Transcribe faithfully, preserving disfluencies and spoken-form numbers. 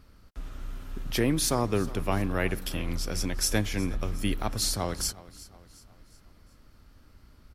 James saw the divine right of kings as an extension of the apostolic